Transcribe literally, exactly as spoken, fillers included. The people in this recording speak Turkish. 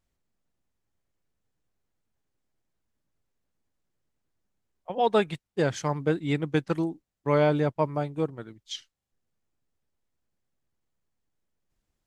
Ama o da gitti ya. Şu an be- yeni Battle Royale yapan ben görmedim hiç.